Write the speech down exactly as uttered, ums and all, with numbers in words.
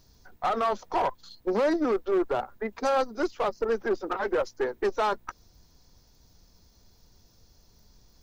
And of course, when you do that, because this facility is in Niger State, it's a